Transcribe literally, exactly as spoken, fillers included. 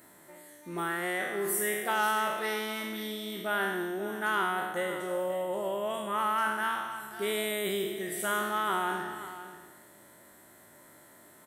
मैं उसका प्रेमी बनूं नाथ जो माना के हित समान।